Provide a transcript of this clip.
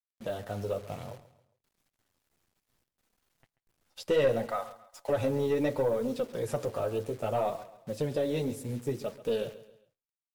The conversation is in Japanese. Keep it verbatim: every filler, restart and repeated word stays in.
みたいな感じだったのよ。そしてなんかそこら辺にいる猫にちょっと餌とかあげてたらめちゃめちゃ家に住み着いちゃって、